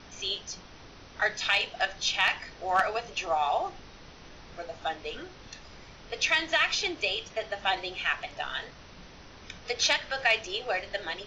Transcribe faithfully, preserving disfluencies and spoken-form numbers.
receipt, our type of check or a withdrawal for the funding, the transaction date that the funding happened on, the checkbook I D, where did the money